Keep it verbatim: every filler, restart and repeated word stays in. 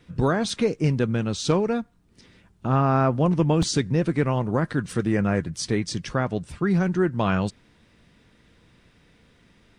Nebraska into Minnesota. Uh, one of the most significant on record for the United States. It traveled three hundred miles.